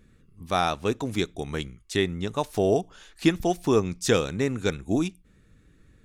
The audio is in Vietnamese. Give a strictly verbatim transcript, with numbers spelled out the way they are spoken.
và với công việc của mình trên những góc phố, khiến phố phường trở nên gần gũi.